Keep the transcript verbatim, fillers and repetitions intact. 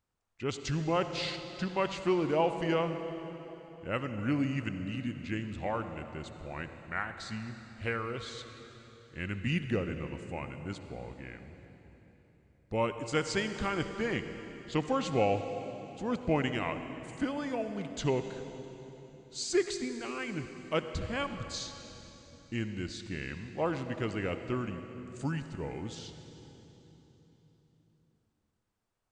Just too much, too much Philadelphia. You haven't really even needed James Harden at this point. Maxey, Harris, and Embiid got into the fun in this ball game. But it's that same kind of thing. So first of all, it's worth pointing out, Philly only took sixty-nine attempts in this game, largely because they got thirty free throws.